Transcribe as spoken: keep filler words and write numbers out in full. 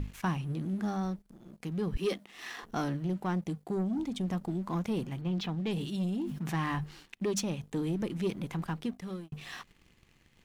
phải những uh, cái biểu hiện uh, liên quan tới cúm thì chúng ta cũng có thể là nhanh chóng để ý và đưa trẻ tới bệnh viện để thăm khám kịp thời.